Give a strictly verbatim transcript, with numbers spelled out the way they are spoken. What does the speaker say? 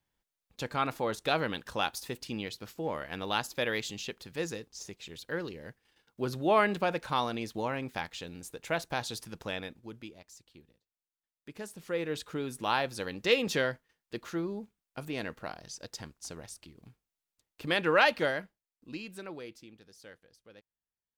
Turkanafor's government collapsed fifteen years before, and the last Federation ship to visit, six years earlier, was warned by the colony's warring factions that trespassers to the planet would be executed. Because the freighter's crew's lives are in danger, the crew of the Enterprise attempts a rescue. Commander Riker leads an away team to the surface, where they